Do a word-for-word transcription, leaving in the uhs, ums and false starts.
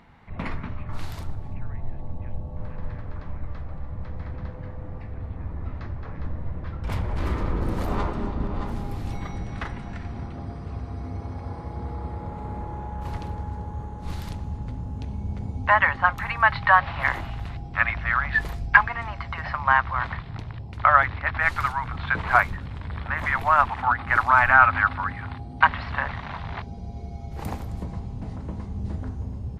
Betters, I'm pretty much done here. Any theories? I'm gonna need to do some lab work. Alright, head back to the roof and sit tight. It may be a while before we can get a ride out of there for you. Understood.